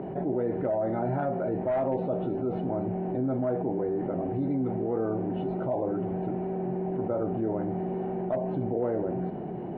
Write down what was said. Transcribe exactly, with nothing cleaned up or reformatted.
Microwave going. I have a bottle such as this one in the microwave, and I'm heating the water, which is colored to, for better viewing, up to boiling.